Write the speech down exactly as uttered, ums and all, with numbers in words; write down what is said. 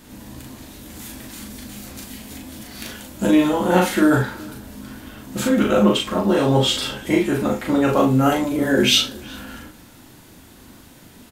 And you know, after, I figured it out, it was probably almost eight, if not coming up on nine years